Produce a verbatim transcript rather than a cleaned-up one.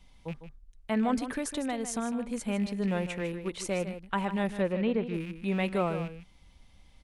And Monte Cristo made a sign with his hand to the notary, which said, "I have no further need of you, you may go."